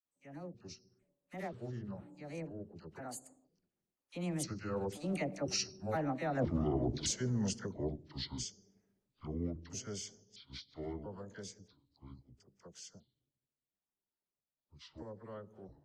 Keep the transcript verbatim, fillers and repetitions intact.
ja nõudlus merepuhino ja veepuugude pärast. Inimesed jäävad hingetuks maailma peale tulevate sündmuste korpuses ja ootuses, sest taevavägesid kõigutatakse. Eks ole praegu